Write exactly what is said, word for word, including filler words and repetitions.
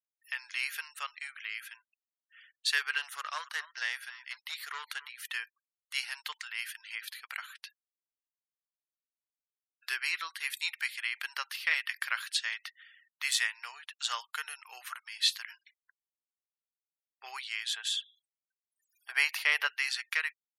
en leven van uw leven. Zij willen voor altijd blijven in die grote liefde die hen tot leven heeft gebracht. De wereld heeft niet begrepen dat gij de kracht zijt, die zij nooit zal kunnen overmeesteren. O Jezus, weet gij dat deze kerk